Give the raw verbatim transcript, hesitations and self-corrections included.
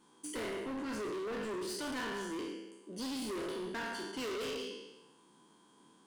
Système composé de modules standardisés, divisé entre une partie théorique